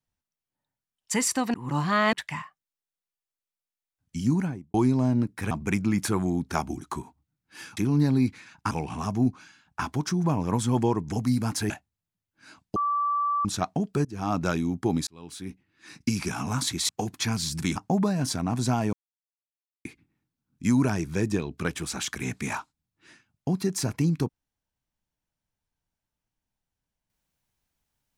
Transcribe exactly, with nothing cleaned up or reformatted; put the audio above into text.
Cestovná roháčka. Juraj Bojlen krá bridlicovú tabuľku. Tilneli a hol hlavu a počúval rozhovor v obývacej. O sa opäť hádajú, pomyslel si. Ich hlasy občas zdvíha. Obaja sa navzájom. Juraj vedel, prečo sa škriepia. Otec sa týmto